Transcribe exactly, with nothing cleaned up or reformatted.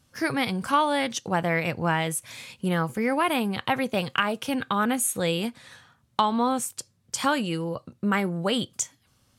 recruitment in college, whether it was, you know, for your wedding, everything, I can honestly almost tell you my weight